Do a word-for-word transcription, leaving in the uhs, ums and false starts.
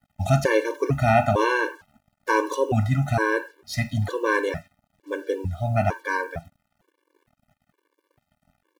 ผมเข้าใจครับคุณลูกค้าแต่ว่าตามข้อมูลที่ลูกค้าเช็คอินเข้ามาเนี่ยมันเป็นห้องระดับกลาง